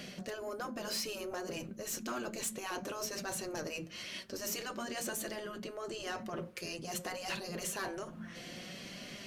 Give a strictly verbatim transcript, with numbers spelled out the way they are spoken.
del mundo, pero sí en Madrid. Es todo lo que es teatros es más en Madrid. Entonces sí lo podrías hacer el último día porque ya estarías regresando.